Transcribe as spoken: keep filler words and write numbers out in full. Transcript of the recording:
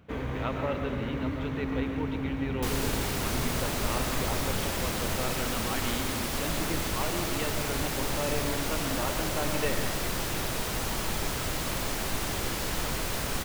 ವ್ಯಾಪಾರದಲ್ಲಿ ನಮ್ಮ ಜೊತೆ ಪೈಪೋಟಿಗಿಳಿದಿರೋರು ಇಂಥ ಜಾಸ್ತಿ ಆಕರ್ಷಕವಾದ ಪ್ರಚಾರಗಳನ್ನ ಮಾಡಿ ಜನರಿಗೆ ಭಾರಿ ರಿಯಾಯಿತಿಗಳನ್ನ ಕೊಡ್ತಾರೆ ಅಂತ ನನಗೆ ಆತಂಕ ಆಗಿದೆ.